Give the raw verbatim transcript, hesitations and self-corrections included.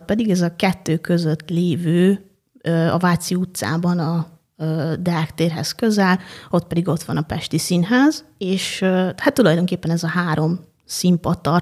pedig ez a kettő között lévő, a Váci utcában a Deák térhez közel, ott pedig ott van a Pesti Színház, és hát tulajdonképpen ez a három színpad